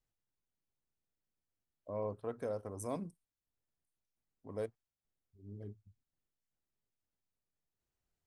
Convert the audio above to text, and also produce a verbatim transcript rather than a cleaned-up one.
اه اتفرجت على طرزان ولا؟